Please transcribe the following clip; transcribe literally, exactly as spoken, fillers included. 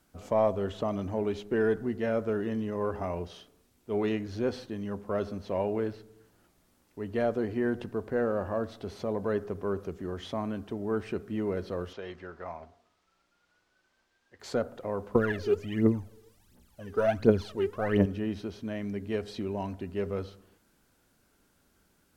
Father, Son, and Holy Spirit, we gather in your house, though we exist in your presence always. We gather here to prepare our hearts to celebrate the birth of your Son and to worship you as our Savior God. Accept our praise of you and grant us, we pray in Jesus' name, the gifts you long to give us.